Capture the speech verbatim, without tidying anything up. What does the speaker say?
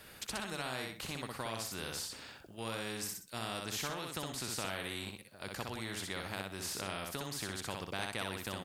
time that I came across this was uh, the Charlotte Film Society a couple years ago had this uh, film series called the Back Alley Film